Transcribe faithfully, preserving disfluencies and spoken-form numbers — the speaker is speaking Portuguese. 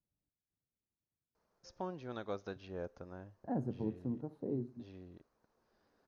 Respondi um negócio da dieta, né? É, você falou que você De, nunca fez, né? de